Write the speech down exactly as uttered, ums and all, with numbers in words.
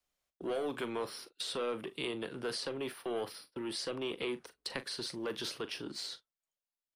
Wolgemuth served in the seventy-fourth through seventy-eighth Texas legislatures.